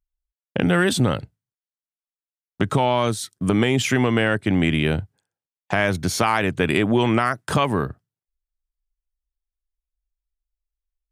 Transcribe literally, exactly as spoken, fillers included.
And there is none. Because the mainstream American media has decided that it will not cover